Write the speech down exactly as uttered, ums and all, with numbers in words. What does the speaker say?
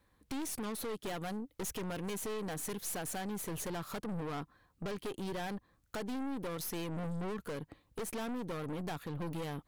تیس نو سو اکیاون اس کے مرنے سے نہ صرف ساسانی سلسلہ ختم ہوا بلکہ ایران قدیمی دور سے منہ موڑ کر اسلامی دور میں داخل ہو گیا۔